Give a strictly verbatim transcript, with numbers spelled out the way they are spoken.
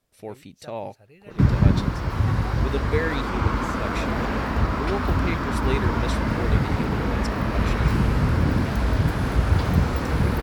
four feet tall, according to Hutchins, with a very human complexion. The local papers later misreported the human man's complexion.